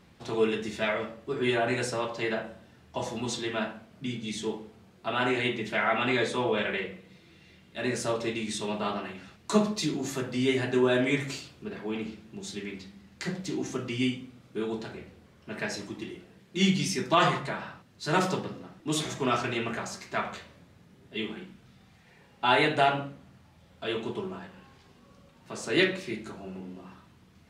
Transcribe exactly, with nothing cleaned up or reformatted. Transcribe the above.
تقول الدفاع وحي أنا سبب تيدا قف مسلمة ديجيسو أما أنا هي الدفاع أما أنا يسوع ويرلي أنا سبب تيجيسو ما ضاعنا كبتي أفديه هذا وأميرك مدحويني مسلمين كبتي أفديه بيقول تقين مركز الكتلة ديجيسي ظاهر كه شرفت بدنا مصحف كنا آخرني مركز كتابك أيوه هي آيات دان أيوه كتر معي فسيكفيكهم الله